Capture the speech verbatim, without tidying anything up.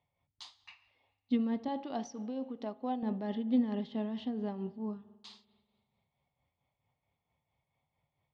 Jumatatu asubuhi kutakuwa na baridi na rasharasha za mvua.